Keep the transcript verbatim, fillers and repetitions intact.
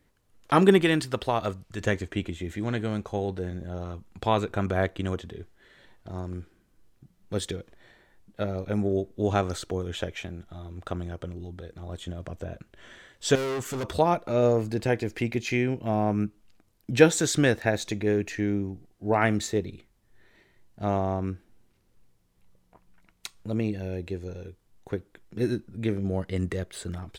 I'm going to get into the plot of Detective Pikachu. If you want to go in cold and uh, pause it, come back, you know what to do. Um, let's do it. Uh, and we'll we'll have a spoiler section um, coming up in a little bit, and I'll let you know about that. So for the plot of Detective Pikachu, um, Justice Smith has to go to Rhyme City. Um, let me uh, give a quick, give a more in-depth synopsis.